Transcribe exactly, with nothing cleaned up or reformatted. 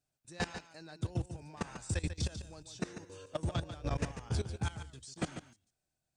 down and I go for mine. Say check one, two, I run on the line. To the average of C.